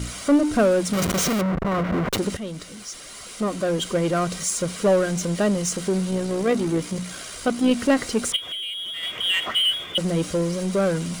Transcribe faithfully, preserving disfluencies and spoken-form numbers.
From the poets must be similar partly to the painters, not those great artists of Florence and Venice of whom he has already written, but the eclectics of Naples and Rome,